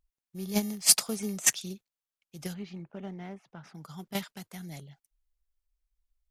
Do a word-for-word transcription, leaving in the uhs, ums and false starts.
Milen Stroszynski est d'origine polonaise par son grand-père paternel.